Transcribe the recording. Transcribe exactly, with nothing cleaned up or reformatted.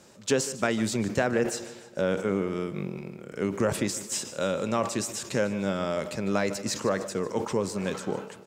just by using the tablet, uh, a, a graphist, uh, an artist can, uh, can light his character across the network.